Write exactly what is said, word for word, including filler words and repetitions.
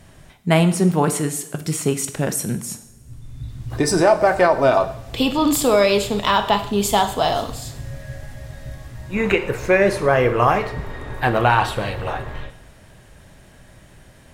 Names and voices of deceased persons. This is Outback Out Loud. People and stories from Outback New South Wales. You get the first ray of light and the last ray of light.